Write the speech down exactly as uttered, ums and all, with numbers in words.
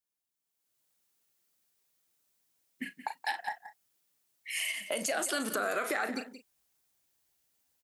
انت اصلا بتعرفي عندك